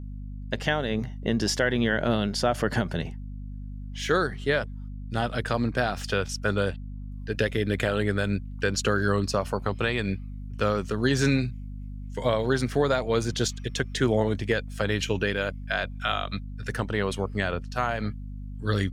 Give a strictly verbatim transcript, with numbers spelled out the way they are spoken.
accounting into starting your own software company? Sure, yeah. Not a common path to spend a, a decade in accounting and then then start your own software company. And the the reason uh, reason for that was it just it took too long to get financial data at um, at the company I was working at at the time. Really